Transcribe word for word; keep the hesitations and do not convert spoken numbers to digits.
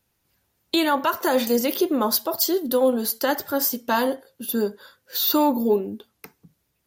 Il en partage les équipements sportifs dont le stade principal, The Showground.